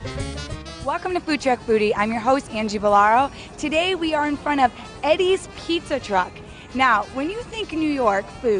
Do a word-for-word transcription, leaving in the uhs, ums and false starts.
Welcome to Food Truck Foodie. I'm your host, Angie Bellaro. Today we are in front of Eddie's Pizza Truck. Now, when you think New York food,